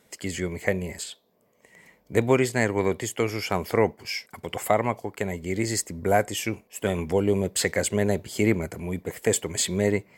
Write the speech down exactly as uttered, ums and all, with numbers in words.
της βιομηχανίας. Δεν μπορείς να εργοδοτείς τόσους ανθρώπους από το φάρμακο και να γυρίζεις την πλάτη σου στο εμβόλιο με ψεκασμένα επιχειρήματα, μου είπε χθες το μεσημέρι